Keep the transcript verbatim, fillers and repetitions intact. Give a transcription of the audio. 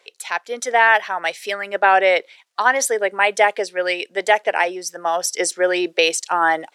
tapped into that? How am I feeling about it? Honestly, like my deck is really, the deck that I use the most is really based on